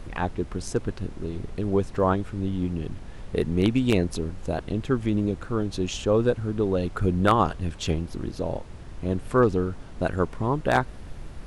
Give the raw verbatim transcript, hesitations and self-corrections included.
acted precipitately in withdrawing from the Union, it may be answered that intervening occurrences show that her delay could not have changed the result, and further, that her prompt act